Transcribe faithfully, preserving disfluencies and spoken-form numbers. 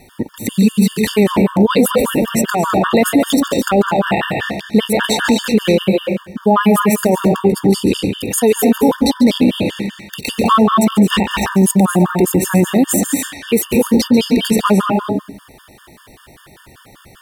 So it's important to me that I want to happen to my business process. It's important to me because I want